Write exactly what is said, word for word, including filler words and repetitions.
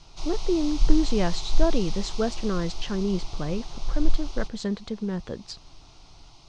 Let the enthusiast study this westernized Chinese play for primitive representative methods.